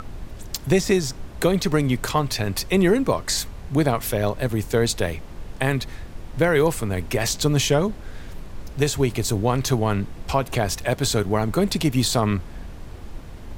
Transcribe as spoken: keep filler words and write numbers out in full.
This is going to bring you content in your inbox without fail every Thursday. And very often there are guests on the show. This week it's a one-to-one podcast episode where I'm going to give you some